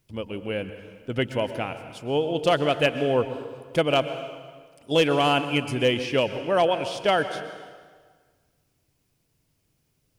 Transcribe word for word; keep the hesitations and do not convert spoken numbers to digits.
ultimately win the Big twelve Conference. We'll, we'll talk about that more coming up later on in today's show. But where I want to start